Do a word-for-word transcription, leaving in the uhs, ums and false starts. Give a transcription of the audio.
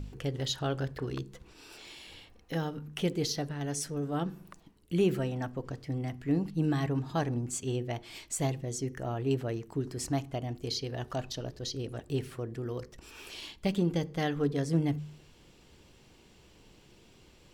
kedves hallgatóit. A kérdésre válaszolva, lévai napokat ünneplünk, immáron harminc éve szervezzük a lévai kultusz megteremtésével kapcsolatos év, évfordulót. Tekintettel, hogy az ünnep